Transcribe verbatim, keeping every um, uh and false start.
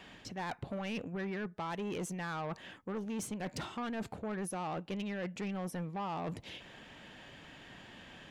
to that point where your body is now releasing a ton of cortisol, getting your adrenals involved.